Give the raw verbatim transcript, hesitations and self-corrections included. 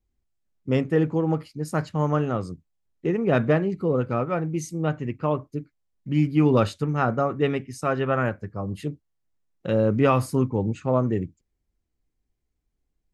Mentali korumak için de saçmalaman lazım. Dedim ya ben ilk olarak abi hani bismillah dedik kalktık. Bilgiye ulaştım. Ha da, demek ki sadece ben hayatta kalmışım. Ee, bir hastalık olmuş falan dedik.